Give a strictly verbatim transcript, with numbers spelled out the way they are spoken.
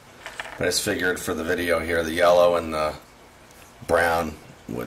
I just figured for the video here, the yellow and the brown would